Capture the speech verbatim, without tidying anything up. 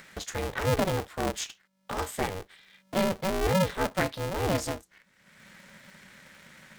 train, I'm getting approached often in, in really heartbreaking ways of